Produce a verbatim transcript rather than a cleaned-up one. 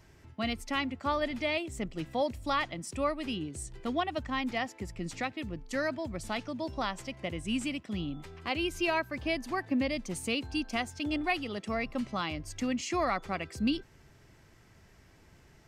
When it's time to call it a day, simply fold flat and store with ease. The one-of-a-kind desk is constructed with durable, recyclable plastic that is easy to clean. At E C R for Kids, we're committed to safety, testing, and regulatory compliance to ensure our products meet